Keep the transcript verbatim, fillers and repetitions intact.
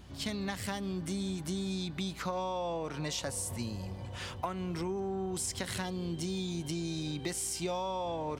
که نخندیدی بیکار نشستیم، آن روز که خندیدی بسیار